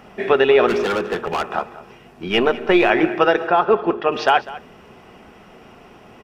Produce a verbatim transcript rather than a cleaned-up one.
அழிப்பதிலே அவர் செலவழித்திருக்க மாட்டார். இனத்தை அழிப்பதற்காக குற்றம் சாட்டி